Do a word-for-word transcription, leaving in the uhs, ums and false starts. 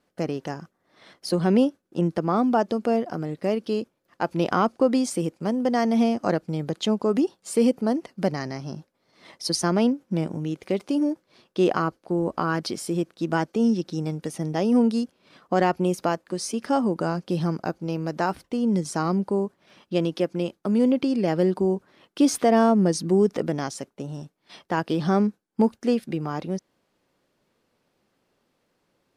کرے گا۔ سو ہمیں ان تمام باتوں پر عمل کر کے اپنے آپ کو بھی صحت مند بنانا ہے اور اپنے بچوں کو بھی صحت مند بنانا ہے۔ سو سامعین، میں امید کرتی ہوں کہ آپ کو آج صحت کی باتیں یقیناً پسند آئی ہوں گی اور آپ نے اس بات کو سیکھا ہوگا کہ ہم اپنے مدافعتی نظام کو یعنی کہ اپنے امیونٹی لیول کو کس طرح مضبوط بنا سکتے ہیں تاکہ ہم مختلف بیماریوں